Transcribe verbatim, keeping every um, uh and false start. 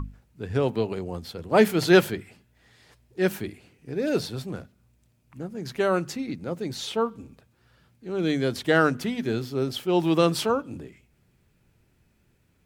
the hillbilly once said, life is iffy. Iffy. It is, isn't it? Nothing's guaranteed. Nothing's certain. The only thing that's guaranteed is that it's filled with uncertainty.